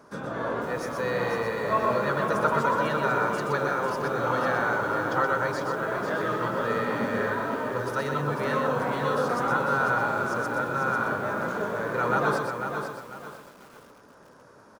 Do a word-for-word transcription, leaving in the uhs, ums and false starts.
Este, obviamente estamos aquí en la escuela Oscar de la Hoya Charter High School, donde pues está yendo muy bien, los niños están, a, se están a, grabando sus